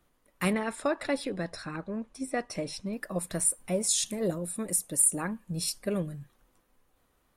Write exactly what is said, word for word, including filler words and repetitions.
Eine erfolgreiche Übertragung dieser Technik auf das Eisschnelllaufen ist bislang nicht gelungen.